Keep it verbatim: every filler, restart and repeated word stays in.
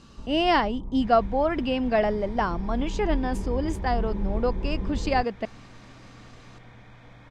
AI. ಈಗ board ಗೇಮ್‌ಗಳಲ್ಲೆಲ್ಲ ಮನುಷ್ಯರನ್ನ ಸೋಲಿಸ್ತಾ ಇರೋದ್ ನೋಡೋಕೇ ಖುಷಿ ಆಗತ್ತೆ.